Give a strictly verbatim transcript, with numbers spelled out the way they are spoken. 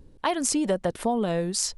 I don't see that that follows.